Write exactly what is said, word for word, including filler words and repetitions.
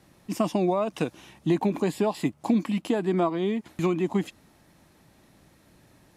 mille cinq cents watts, les compresseurs c'est compliqué à démarrer, ils ont des coefficients